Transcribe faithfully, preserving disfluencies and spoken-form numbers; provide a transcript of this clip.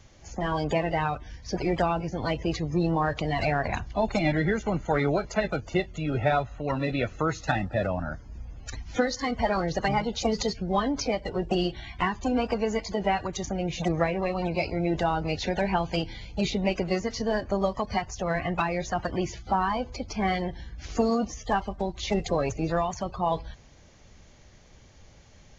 smell and get it out so that your dog isn't likely to remark in that area. Okay, Andrew, here's one for you. What type of tip do you have for maybe a first-time pet owner? First-time pet owners, if I had to choose just one tip, it would be after you make a visit to the vet, which is something you should do right away when you get your new dog, make sure they're healthy, you should make a visit to the, the local pet store and buy yourself at least five to ten food stuffable chew toys. These are also called